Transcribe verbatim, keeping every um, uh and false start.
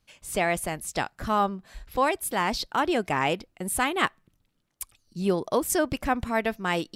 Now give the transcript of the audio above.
sarasense.com forward slash audio guide and sign up. You'll also become part of my